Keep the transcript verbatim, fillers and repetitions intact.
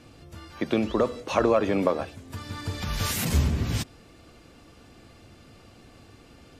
इथून पुढे फाडू अर्जुन बघाल।